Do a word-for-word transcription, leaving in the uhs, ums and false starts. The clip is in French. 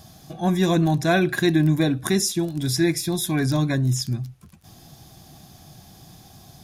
environnementale crée de nouvelles pressions de sélection sur les organismes.